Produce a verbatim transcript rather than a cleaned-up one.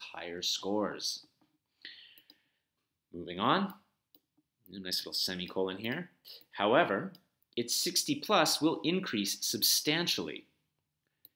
higher scores. Moving on, a nice little semicolon here. However, its sixty plus will increase substantially.